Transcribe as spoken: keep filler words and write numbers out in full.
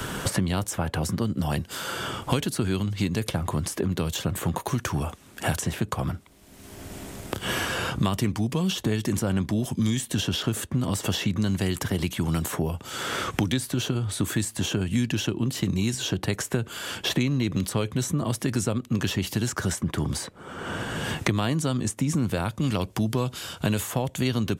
aus dem Jahr zweitausendneun. Heute zu hören hier in der Klangkunst im Deutschlandfunk Kultur. Herzlich willkommen. Martin Buber stellt in seinem Buch mystische Schriften aus verschiedenen Weltreligionen vor. Buddhistische, sufistische, jüdische und chinesische Texte stehen neben Zeugnissen aus der gesamten Geschichte des Christentums. Gemeinsam ist diesen Werken laut Buber eine fortwährende